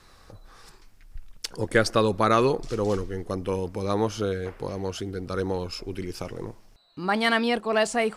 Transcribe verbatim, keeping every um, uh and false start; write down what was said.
o que ha estado parado, pero bueno, que en cuanto podamos, eh, podamos intentaremos utilizarle, ¿no? Mañana miércoles hay